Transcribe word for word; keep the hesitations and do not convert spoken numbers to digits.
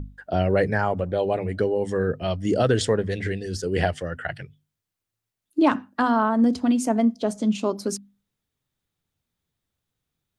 uh, right now. But Belle, why don't we go over uh, the other sort of injury news that we have for our Kraken? Yeah, uh, on the twenty-seventh, Justin Schultz was